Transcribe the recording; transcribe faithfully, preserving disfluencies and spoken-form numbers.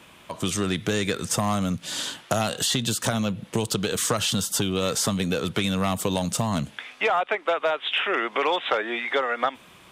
was really big at the time, and uh, she just kind of brought a bit of freshness to uh, something that has been around for a long time. Yeah, I think that that's true, but also you, you got to remember